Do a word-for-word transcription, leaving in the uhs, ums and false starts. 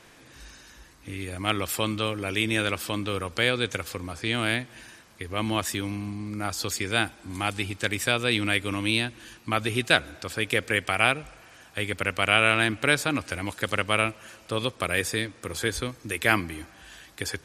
Y además los fondos, la línea de los fondos europeos de transformación es que vamos hacia una sociedad más digitalizada y una economía más digital. Entonces hay que preparar, hay que preparar a las empresas, nos tenemos que preparar todos para ese proceso de cambio que se